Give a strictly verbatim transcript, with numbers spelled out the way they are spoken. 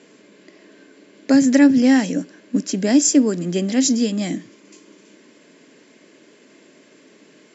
Поздравляю, у тебя сегодня день рождения.